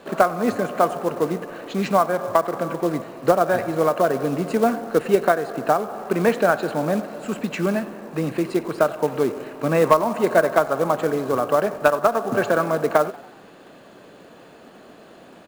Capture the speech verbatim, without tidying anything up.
Spitalul nu este un spital suport COVID și nici nu avea paturi pentru COVID. Doar avea izolatoare. Gândiți-vă că fiecare spital primește în acest moment suspiciune de infecție cu SARS-CoV doi. Până evaluăm fiecare caz, avem acele izolatoare, dar odată cu creșterea numărului de cazuri,